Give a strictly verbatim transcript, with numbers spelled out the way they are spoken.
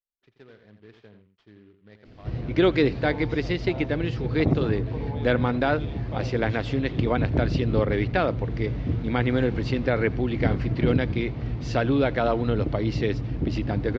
Y creo que destaque presencia y que también es un gesto de, de hermandad hacia las naciones que van a estar siendo revistadas, porque ni más ni menos el presidente de la República anfitriona que saluda a cada uno de los países visitantes.